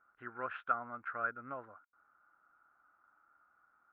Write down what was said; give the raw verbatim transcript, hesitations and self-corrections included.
He rushed on and tried another.